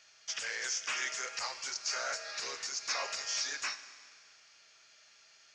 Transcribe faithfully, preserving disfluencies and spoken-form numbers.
Ass nigga, I'm just tired of this talking shit.